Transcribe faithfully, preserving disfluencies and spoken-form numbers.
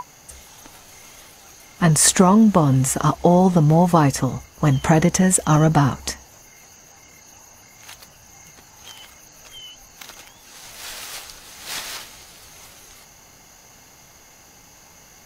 And strong bonds are all the more vital when predators are about.